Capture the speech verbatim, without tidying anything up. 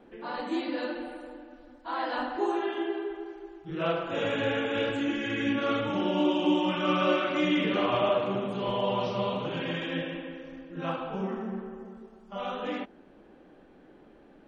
Adile à la poule, la terre est une poule qui a tout engendré, la poule avec